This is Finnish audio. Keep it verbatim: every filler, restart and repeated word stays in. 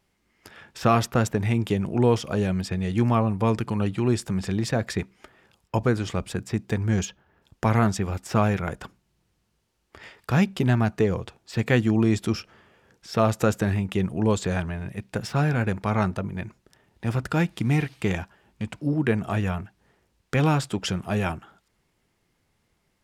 Saastaisten henkien ulosajamisen ja Jumalan valtakunnan julistamisen lisäksi opetuslapset sitten myös paransivat sairaita. Kaikki nämä teot, sekä julistus, saastaisten henkien ulosajaminen että sairaiden parantaminen, ne ovat kaikki merkkejä nyt uuden ajan, pelastuksen ajan